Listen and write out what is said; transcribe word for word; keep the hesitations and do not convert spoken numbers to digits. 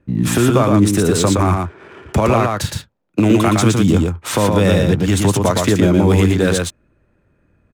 Fødevareministeriet, som har pålagt nogle grænseværdier for, hvad, hvad de her store tobaksfirmaer må hælde i deres